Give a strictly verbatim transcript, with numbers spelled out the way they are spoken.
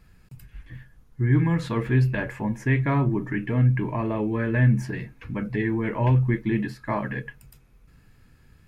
Rumors surfaced that Fonseca would return to Alajuelense, but they were all quickly discarded.